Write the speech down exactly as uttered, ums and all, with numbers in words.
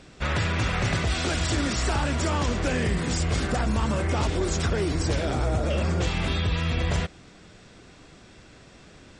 But Jimmy started drawing things that Mama thought was crazy.